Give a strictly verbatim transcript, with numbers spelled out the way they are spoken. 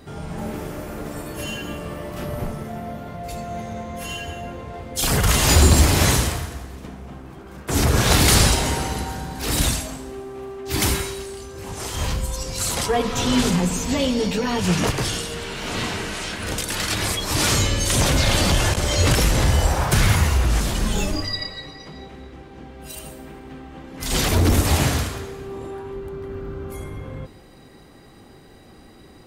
Red team has slain the dragon.